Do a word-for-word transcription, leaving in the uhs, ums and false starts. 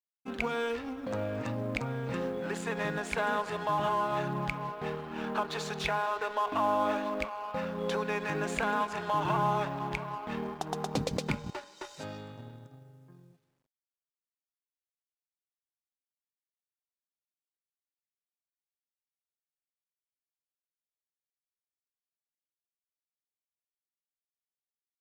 Listening to sounds in my heart. I'm just a child of my art. Tuning in the sounds in my heart.